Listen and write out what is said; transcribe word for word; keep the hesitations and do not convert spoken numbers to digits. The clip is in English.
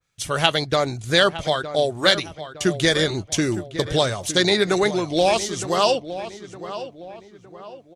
for having done their part already to get into the playoffs. They need a New England loss as well.